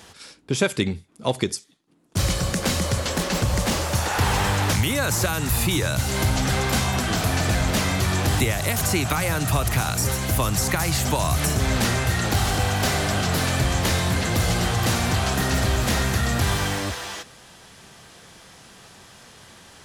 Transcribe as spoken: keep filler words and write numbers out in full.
beschäftigen. Auf geht's. Mir san vier. Der F C Bayern Podcast von Sky Sport.